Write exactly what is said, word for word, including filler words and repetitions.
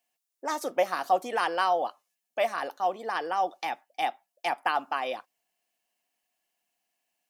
ล่าสุดไปหาเขาที่ร้านเหล้าอ่ะไปหาเขาที่ร้านเหล้าแอบแอบแอบตามไปอ่ะ